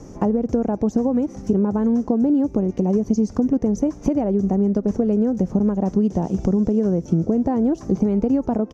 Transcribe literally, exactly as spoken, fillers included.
Alberto Raposo Gómez firmaban un convenio por el que la diócesis complutense cede al Ayuntamiento pezueleño de forma gratuita y por un periodo de cincuenta años el cementerio parroquial